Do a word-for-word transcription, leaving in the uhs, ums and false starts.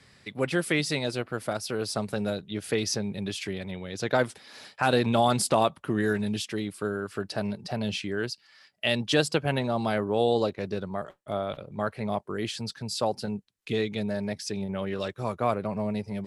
what you're facing as a professor is something that you face in industry anyways. Like I've had a nonstop career in industry for, for ten, ten-ish years. And just depending on my role, like I did a mar- uh, marketing operations consultant gig. And then next thing you know, you're like, oh God, I don't know anything